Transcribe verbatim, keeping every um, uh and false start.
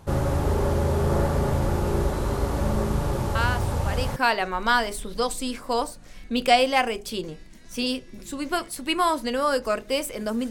a su pareja, la mamá de sus dos hijos, Micaela Recchini. ¿Sí? Supimos de nuevo de Cortés en dos mil